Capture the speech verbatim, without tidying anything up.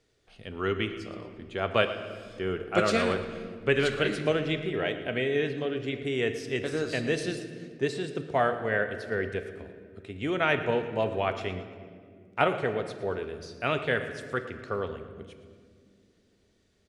And Ruby. So good job. But dude, I but don't yeah, know what. But, it's but it's MotoGP, right? I mean, it is MotoGP. It's it's it is. And this is this is the part where it's very difficult. Okay, you and I both love watching. I don't care what sport it is. I don't care if it's freaking curling, which